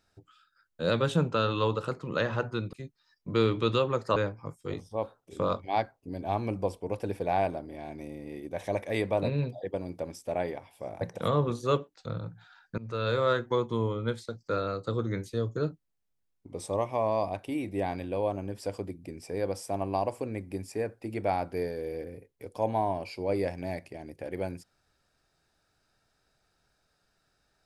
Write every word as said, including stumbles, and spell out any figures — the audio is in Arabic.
يا باشا انت لو دخلت من اي حد انت ب- بيضرب لك تعليم حرفيا. بالظبط، ف انت معاك من اهم الباسبورات اللي في العالم، يعني يدخلك اي بلد مم. تقريبا وانت مستريح، فحاجة اه تفرق. بالظبط. آه، انت ايه رايك برضو نفسك تا- تاخد جنسيه وكده؟ بصراحة اكيد، يعني اللي هو انا نفسي اخد الجنسية، بس انا اللي اعرفه ان الجنسية بتيجي بعد اقامة شوية هناك، يعني تقريبا